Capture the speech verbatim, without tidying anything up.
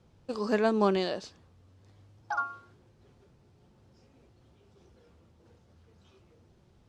Hay que coger las monedas.